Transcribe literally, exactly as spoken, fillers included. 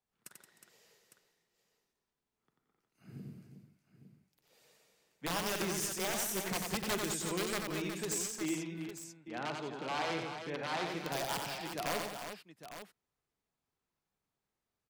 Wir haben ja dieses erste Kapitel des Römerbriefes in ja, so drei Bereiche, drei Abschnitte auf.